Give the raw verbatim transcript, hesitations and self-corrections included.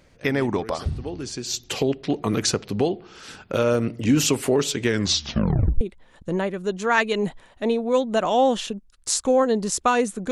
en Europa. This is total unacceptable um, use of force against the Night of the Dragon, any world that all should scorn and despise the good